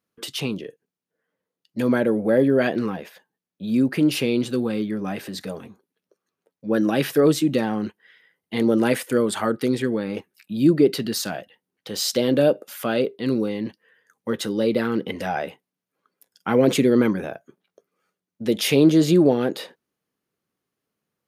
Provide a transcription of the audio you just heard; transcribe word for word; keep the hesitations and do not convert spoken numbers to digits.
to change it. No matter where you're at in life, you can change the way your life is going. When life throws you down and when life throws hard things your way, you get to decide to stand up, fight, and win, or to lay down and die. I want you to remember that. The changes you want